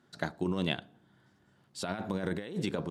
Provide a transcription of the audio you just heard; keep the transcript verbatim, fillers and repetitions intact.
naskah kunonya. Sangat menghargai jika